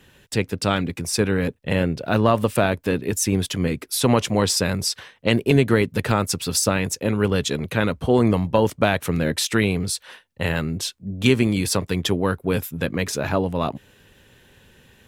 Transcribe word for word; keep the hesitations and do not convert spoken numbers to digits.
take the time to consider it. And I love the fact that it seems to make so much more sense and integrate the concepts of science and religion, kind of pulling them both back from their extremes and giving you something to work with that makes a hell of a lot.